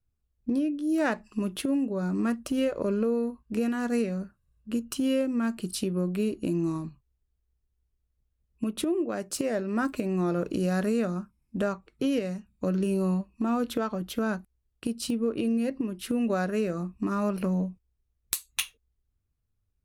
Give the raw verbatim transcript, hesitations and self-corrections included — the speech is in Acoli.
Nyig yat mucungwa ma tye oloo gin aryo gitye ma kicibogi i ngom. Mucungwa acel ma kingolo iye aryo dok iye olingo ma ocwak ocwak kicibo i nget mucungwa aryo ma oloo.